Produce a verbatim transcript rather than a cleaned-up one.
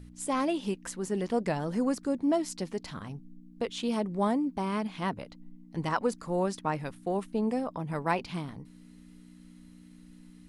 Sally Hicks was a little girl who was good most of the time, but she had one bad habit, and that was caused by her forefinger on her right hand.